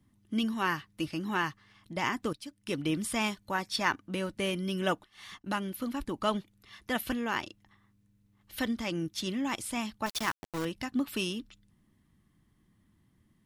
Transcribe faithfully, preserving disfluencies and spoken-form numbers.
Ninh Hòa, tỉnh Khánh Hòa đã tổ chức kiểm đếm xe qua trạm bê o tê Ninh Lộc bằng phương pháp thủ công, tức là phân loại, phân thành chín loại xe qua trạm với các mức phí.